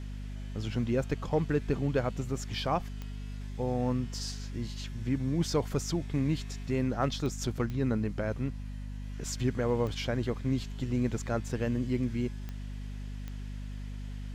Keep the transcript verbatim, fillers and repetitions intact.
Also schon die erste komplette Runde hat es das geschafft. Und ich muss auch versuchen, nicht den Anschluss zu verlieren an den beiden. Es wird mir aber wahrscheinlich auch nicht gelingen, das ganze Rennen irgendwie